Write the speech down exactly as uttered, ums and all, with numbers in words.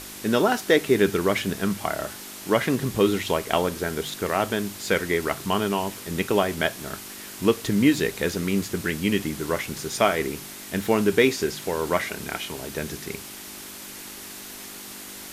In the last decade of the Russian Empire, Russian composers like Alexander Scriabin, Sergei Rachmaninoff, and Nikolai Medtner looked to music as a means to bring unity to Russian society and form the basis for a Russian national identity.